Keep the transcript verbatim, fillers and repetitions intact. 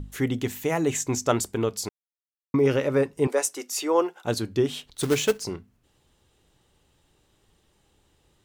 für die gefährlichsten Stunts benutzen, um ihre Investition, also dich, zu beschützen.